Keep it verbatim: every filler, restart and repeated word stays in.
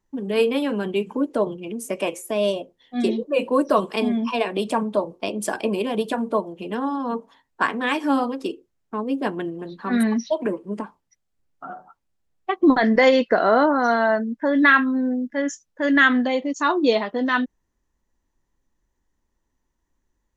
Mình đi, nếu như mình đi cuối tuần thì nó sẽ kẹt xe. Ừ. Chị muốn đi cuối tuần em Ừ. hay là đi trong tuần? Tại em sợ, em nghĩ là đi trong tuần thì nó thoải mái hơn á chị. Không biết là mình mình không sắp Ừ. xếp được không ta? Chắc mình đi cỡ ờ, thứ năm, thứ thứ năm đi, thứ sáu về, hoặc thứ năm